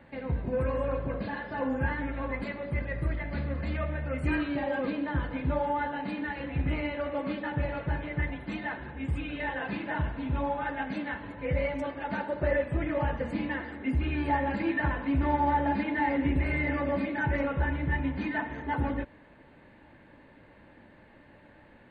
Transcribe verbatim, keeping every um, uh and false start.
Bolo, bolo, por plata, uranio, no dejemos que destruyan nuestro río, nuestro llano. Sí a la vida, y no a la mina, el dinero domina, pero también aniquila. Y sí a la vida, y no a la mina, queremos trabajo, pero el suyo asesina. Y sí a la vida, y no a la mina, el dinero domina, pero también aniquila. La